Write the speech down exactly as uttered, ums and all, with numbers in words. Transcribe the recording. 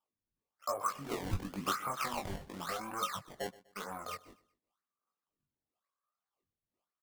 Auch hier wurde die Beschaffung durch die Wende abrupt beendet.